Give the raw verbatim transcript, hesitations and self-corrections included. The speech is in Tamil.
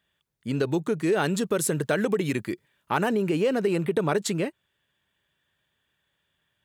இந்த புக்குக்கு அஞ்சு பர்சென்ட் தள்ளுபடி இருக்கு, ஆனா நீங்க ஏன் அத என்கிட்ட மறைச்சீங்க?